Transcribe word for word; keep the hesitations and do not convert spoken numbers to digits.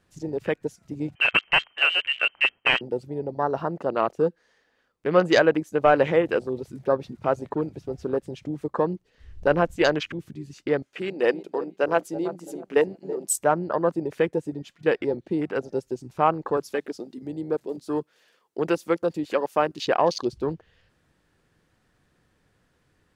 diesen Effekt, dass die Gegner, also wie eine normale Handgranate. Wenn man sie allerdings eine Weile hält, also das ist glaube ich ein paar Sekunden, bis man zur letzten Stufe kommt, dann hat sie eine Stufe, die sich E M P nennt und dann hat sie neben diesem Blenden und Stun auch noch den Effekt, dass sie den Spieler E M P't, also dass dessen Fahnenkreuz weg ist und die Minimap und so. Und das wirkt natürlich auch auf feindliche Ausrüstung.